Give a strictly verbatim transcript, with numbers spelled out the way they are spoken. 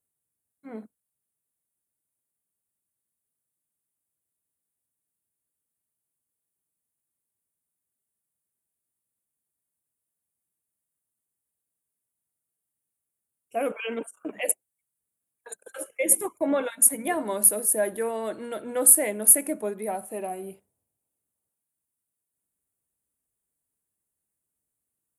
Mm. Claro, pero nosotros es nosotros esto, ¿cómo lo enseñamos? O sea, yo no no sé, no sé qué podría hacer ahí.